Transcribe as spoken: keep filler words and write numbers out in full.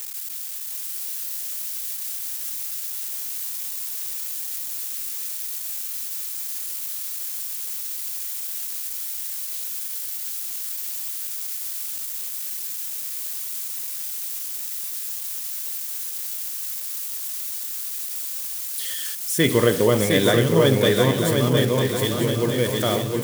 Sí, correcto. Bueno, en el año noventa y dos, el John Wolfe estaba